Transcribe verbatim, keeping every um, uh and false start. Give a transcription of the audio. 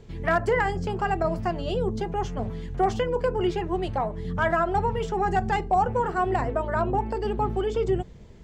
রাজ্যের আইন শৃঙ্খলা ব্যবস্থা নিয়েই উঠছে প্রশ্ন। প্রশ্নের মুখে পুলিশের ভূমিকাও। আর রামনবমীর শোভাযাত্রায় পরপর হামলা এবং রাম ভক্তদের উপর পুলিশি জুলুম